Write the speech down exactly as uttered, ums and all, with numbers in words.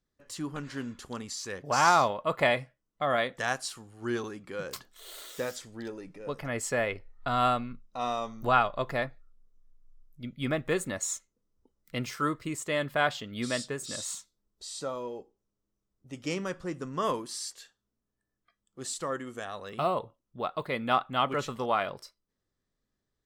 two hundred twenty-six. Wow. Okay. All right. That's really good. That's really good. What can I say? Um. Um. Wow. Okay. You you meant business. In true P Stan fashion, you meant business. So, the game I played the most was Stardew Valley. Oh. Well, okay. Not not which, Breath of the Wild.